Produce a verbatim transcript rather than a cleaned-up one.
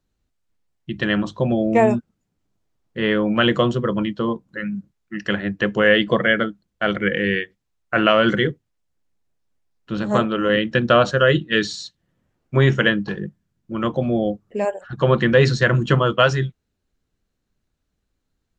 y tenemos como claro. un, eh, un malecón súper bonito en el que la gente puede ir correr al, re- eh, al lado del río. Entonces, Ajá, cuando lo he intentado hacer ahí, es muy diferente. Uno como, claro. como tiende a disociar mucho más fácil.